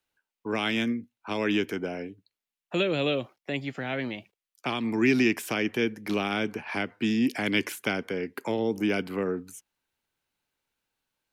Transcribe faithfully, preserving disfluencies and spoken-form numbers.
Ryan, how are you today? Hello, hello. Thank you for having me. I'm really excited, glad, happy, and ecstatic. All the adverbs.